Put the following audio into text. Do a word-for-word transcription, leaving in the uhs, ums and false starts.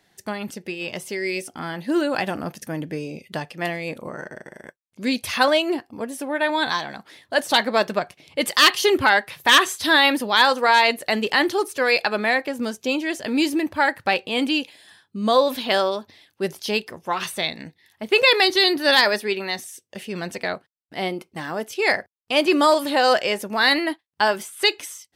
It's going to be a series on Hulu. I don't know if it's going to be a documentary or retelling. What is the word I want? I don't know. Let's talk about the book. It's Action Park, Fast Times, Wild Rides, and the Untold Story of America's Most Dangerous Amusement Park by Andy Mulvihill with Jake Rawson. I think I mentioned that I was reading this a few months ago, and now it's here. Andy Mulvihill is one of six